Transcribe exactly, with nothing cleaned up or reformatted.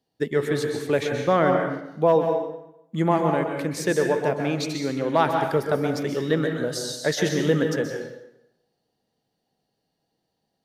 that you're physical flesh and bone, well, you might want to consider what that means to you in your life, because that means that you're limitless, excuse me, limited.